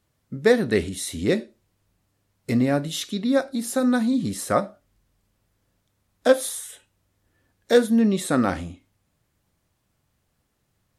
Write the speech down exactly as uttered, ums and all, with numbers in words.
Berde hissie? Ene adiskidia izan nahi hisa? Ez, ez nun izan nahi.